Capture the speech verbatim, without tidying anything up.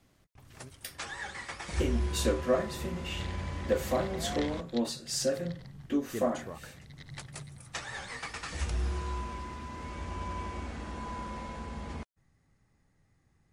In surprise finish, the final score was seven to five.